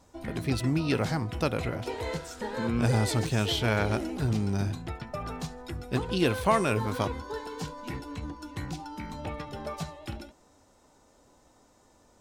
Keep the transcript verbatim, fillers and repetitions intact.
Det finns mer att hämta där, tror jag. Mm. Eh, som kanske en, en erfarenare författare.